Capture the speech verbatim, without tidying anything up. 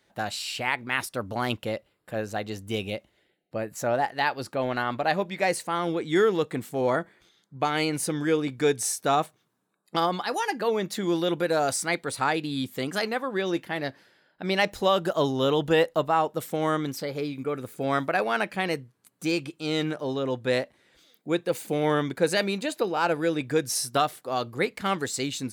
the Shagmaster blanket because I just dig it. But so that, that was going on. But I hope you guys found what you're looking for, buying some really good stuff. Um, I want to go into a little bit of Sniper's Hidey things. I never really kind of, I mean, I plug a little bit about the forum and say, hey, you can go to the forum. But I want to kind of dig in a little bit with the forum because, I mean, just a lot of really good stuff, uh, great conversations